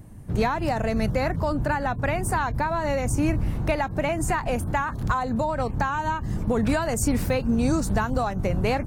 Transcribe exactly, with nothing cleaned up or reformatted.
diaria arremeter contra la prensa. Acaba de decir que la prensa está alborotada, volvió a decir fake news, dando a entender